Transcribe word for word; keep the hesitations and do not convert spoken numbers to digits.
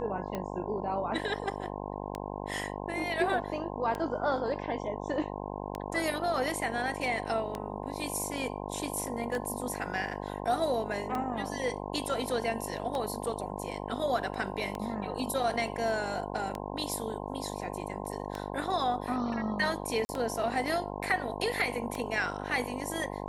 是完全食物都要玩。对，然后很幸福啊，肚子饿的时候就开起来吃。对，然后我就想到那天，呃，我们不去吃去吃那个自助餐嘛，然后我们就是一桌一桌这样子，然后我是坐中间，然后我的旁边有一桌那个呃秘书秘书小姐这样子，然后他到结束的时候，他就看我，因为他已经停了，他已经就是